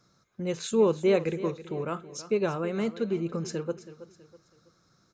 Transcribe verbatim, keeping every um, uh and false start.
Nel suo "De agricultura" spiegava i metodi di conservazione.